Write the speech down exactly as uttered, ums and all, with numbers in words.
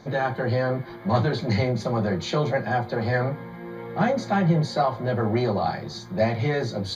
after him, mothers named some of their children after him. Einstein himself never realized that his